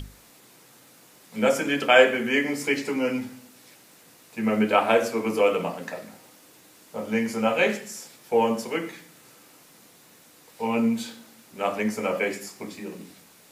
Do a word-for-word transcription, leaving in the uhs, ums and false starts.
Und das sind die drei Bewegungsrichtungen, die man mit der Halswirbelsäule machen kann. Nach links und nach rechts, vor und zurück und nach links und nach rechts rotieren.